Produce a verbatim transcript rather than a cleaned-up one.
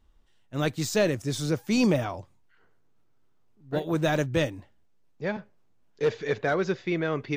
And like you said, if this was a female, what would that have been? Yeah. If if that was a female and people